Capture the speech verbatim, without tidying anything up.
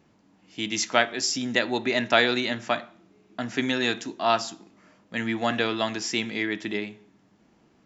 he described a scene that will be entirely unfamiliar to us when we wander along the same area today